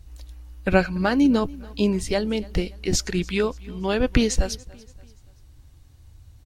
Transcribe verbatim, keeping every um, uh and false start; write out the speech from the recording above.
Rajmáninov inicialmente escribió nueve piezas